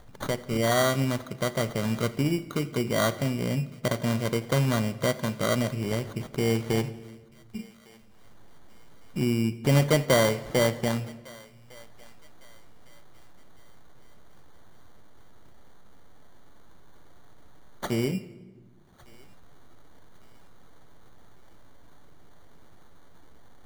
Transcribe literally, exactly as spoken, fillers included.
La actividad animástica para ser un propósito y que ya también para conocer esta humanidad con toda la energía que ustedes ven. ¿Y qué me cuenta, Sebastián? ¿Sí?